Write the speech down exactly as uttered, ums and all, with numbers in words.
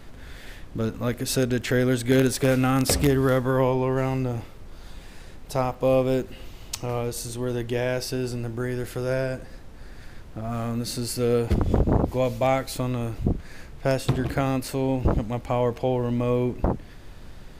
But like I said, the trailer's good. It's got non-skid rubber all around the top of it. Uh, this is where the gas is and the breather for that. Uh, this is the glove box on the passenger console. Got my power pole remote.